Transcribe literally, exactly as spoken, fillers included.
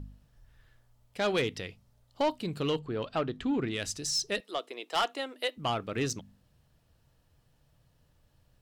Cavete. Hoc in colloquio audituri estis et latinitatem et barbarismo.